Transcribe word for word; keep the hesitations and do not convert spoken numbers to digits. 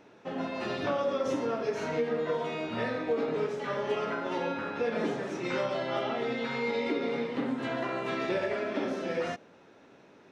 Todo está desierto, el pueblo está muerto de necesidad.